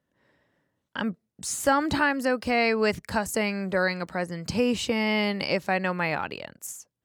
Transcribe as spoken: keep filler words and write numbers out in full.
I'm sometimes okay with cussing during a presentation if I know my audience.